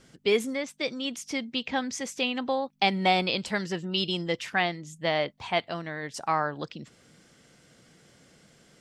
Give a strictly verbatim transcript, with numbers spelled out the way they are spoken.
business that needs to become sustainable, and then in terms of meeting the trends that pet owners are looking for.